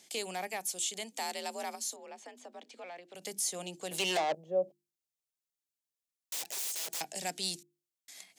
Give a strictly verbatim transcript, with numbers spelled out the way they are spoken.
che una ragazza occidentale lavorava sola, senza particolari protezioni in quel villaggio. È stata rapita